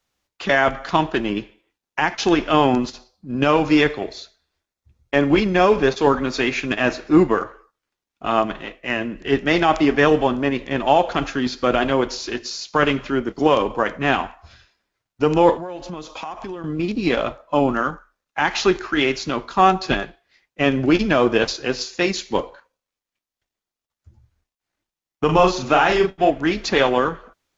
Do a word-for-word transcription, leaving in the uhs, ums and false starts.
cab company actually owns no vehicles. And we know this organization as Uber. Um, and it may not be available in many, in all countries, but I know it's it's spreading through the globe right now. The more, world's most popular media owner actually creates no content, and we know this as Facebook. The most valuable retailer